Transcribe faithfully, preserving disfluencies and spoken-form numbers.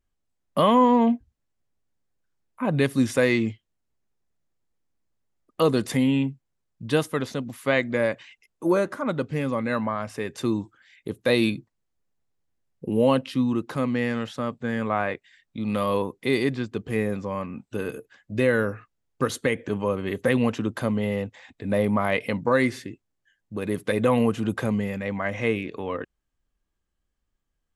Um, I definitely say other team, just for the simple fact that, well, it kind of depends on their mindset too. If they want you to come in or something, like, you know, it, it just depends on the their perspective of it. If they want you to come in, then they might embrace it. But if they don't want you to come in, they might hate or